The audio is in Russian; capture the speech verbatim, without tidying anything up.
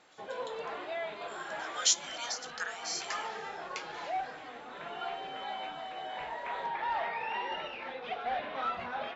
Домашний арест, вторая серия.